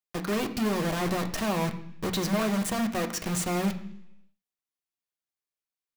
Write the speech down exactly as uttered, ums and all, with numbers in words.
A great deal that I don't tell, which is more than some folks can say.